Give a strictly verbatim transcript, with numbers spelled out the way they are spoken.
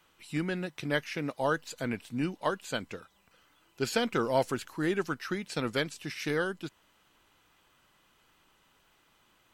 Human Connection Arts and its new art center. The center offers creative retreats and events to share,